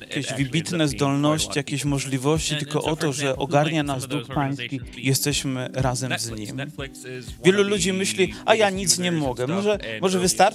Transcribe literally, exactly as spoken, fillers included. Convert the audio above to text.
jakieś wybitne zdolności, jakieś możliwości, tylko o to, że ogarnia nas Duch Pański, jesteśmy razem z Nim. Wielu ludzi myśli, a ja nic nie mogę, może, może wystarczy